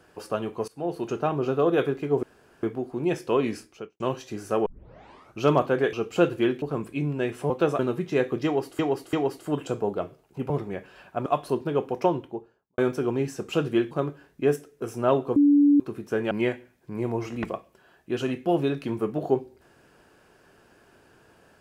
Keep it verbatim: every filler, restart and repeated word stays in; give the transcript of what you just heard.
O powstaniu kosmosu czytamy, że teoria wielkiego wybuchu nie stoi w sprzeczności z założeniem, że materia, że przed wielkim wybuchem w innej formie, teza, mianowicie jako dzieło, dzieło, dzieło stwórcze Boga. I formie, aby absolutnego początku, mającego miejsce przed wielkim, jest z naukowego punktu widzenia nie, niemożliwa. Jeżeli po wielkim wybuchu